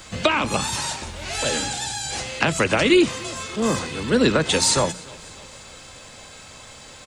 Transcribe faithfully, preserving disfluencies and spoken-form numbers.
Baba! Aphrodite? Oh, you really let yourself